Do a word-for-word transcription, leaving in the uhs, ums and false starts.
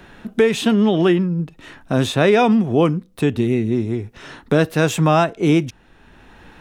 Basin leaned as I am wont today, but as my age